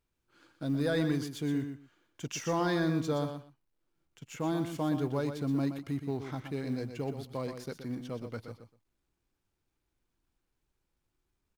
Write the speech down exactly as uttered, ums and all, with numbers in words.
And the aim is to to try and uh, to try and find a way to make people happier in their jobs by accepting each other better.